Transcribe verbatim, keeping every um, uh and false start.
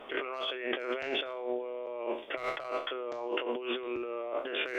Prima noastră de intervenție au tratat autobuzul despre